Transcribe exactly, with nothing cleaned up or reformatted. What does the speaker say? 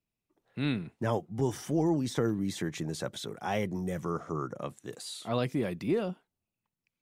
Mm. Now, before we started researching this episode, I had never heard of this. I like the idea.